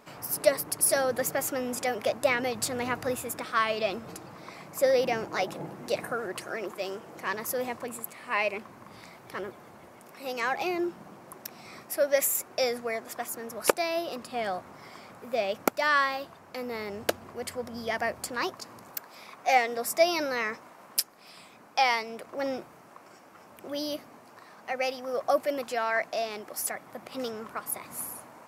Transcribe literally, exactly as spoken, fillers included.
just so the specimens don't get damaged and they have places to hide, and so they don't like get hurt or anything, kind of. So they have places to hide and kind of hang out in. So this is where the specimens will stay until they die, and then which will be about tonight, and they'll stay in there. And when we are ready, we will open the jar and we'll start the pinning process.